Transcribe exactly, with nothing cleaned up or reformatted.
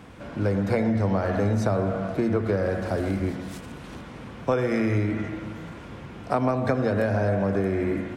聆聽同埋領受基督嘅體血。我哋啱啱今日咧係我哋